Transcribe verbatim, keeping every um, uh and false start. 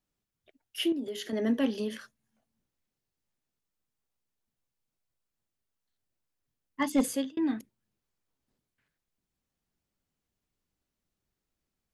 Aucune idée, je connais même pas le livre. Ah, c'est Céline.